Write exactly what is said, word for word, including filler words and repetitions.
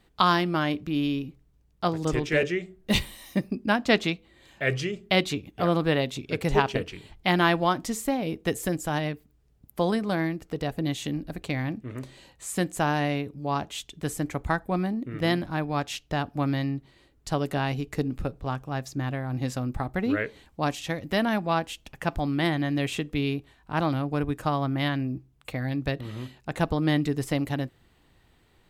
I might be a, a little bit edgy, not judgy, edgy, edgy, yeah. a little bit edgy. A it could happen. Edgy. And I want to say that since I've fully learned the definition of a Karen, mm-hmm. since I watched The Central Park Woman, mm-hmm. then I watched that woman tell the guy he couldn't put Black Lives Matter on his own property. Right. Watched her. Then I watched a couple men, and there should be, I don't know, what do we call a man, Karen? But mm-hmm. a couple of men do the same kind of